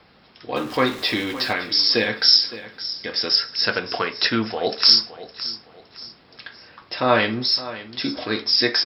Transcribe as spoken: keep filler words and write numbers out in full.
one point two times six gives us seven point two volts, times two point six